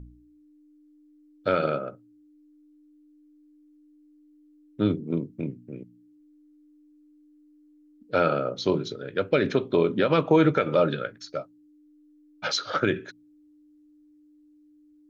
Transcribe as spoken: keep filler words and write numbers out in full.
ああ。うんうんうんうん。ああ、そうですよね。やっぱりちょっと山越える感があるじゃないですか。あそこまで行く。